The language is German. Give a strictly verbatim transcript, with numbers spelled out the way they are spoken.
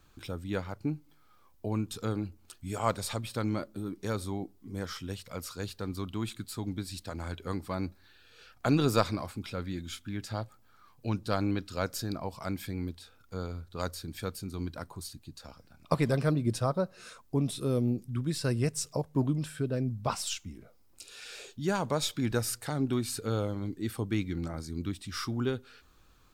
Klavier hatten. Und ähm, ja, das habe ich dann äh, eher so mehr schlecht als recht dann so durchgezogen, bis ich dann halt irgendwann andere Sachen auf dem Klavier gespielt habe und dann mit dreizehn auch anfing mit äh, dreizehn, vierzehn so mit Akustikgitarre dann. Okay, dann kam die Gitarre und ähm, du bist ja jetzt auch berühmt für dein Bassspiel. Ja, Bassspiel, das kam durchs äh, E V B-Gymnasium, durch die Schule.